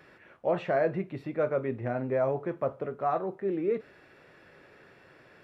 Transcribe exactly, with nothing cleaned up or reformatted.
और शायद ही किसी का कभी ध्यान गया हो कि पत्रकारों के लिए